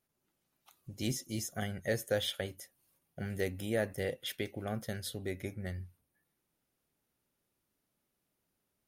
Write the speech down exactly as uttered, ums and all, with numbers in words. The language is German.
Dies ist ein erster Schritt, um der Gier der Spekulanten zu begegnen.